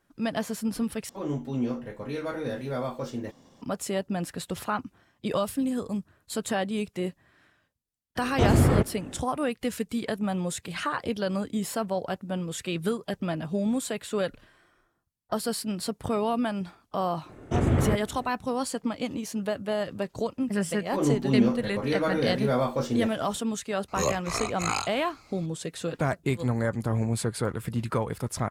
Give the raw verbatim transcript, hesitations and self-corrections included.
Men altså sådan som for eksempel til, at man skal stå frem i offentligheden, så tør de ikke det. Der har jeg siddet og tænkt, tror du ikke det er fordi, at man måske har et eller andet i sig, hvor at man måske ved, at man er homoseksuel, og så, sådan, så prøver man at... Altså, jeg tror bare, jeg prøver at sætte mig ind i, sådan, hvad, hvad, hvad grunden altså, kan være til det. Nemte lidt, at man er det. Jamen, og så måske også bare gerne vil se, om er jeg homoseksuel. Der er ikke nogen af dem, der er homoseksuelle, fordi de går efter trans.